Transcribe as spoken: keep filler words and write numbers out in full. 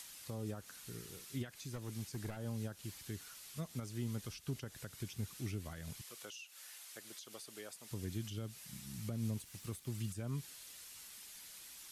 to, jak, jak ci zawodnicy grają, jakich tych, no, nazwijmy to, sztuczek taktycznych używają. I to też jakby trzeba sobie jasno powiedzieć, że będąc po prostu widzem,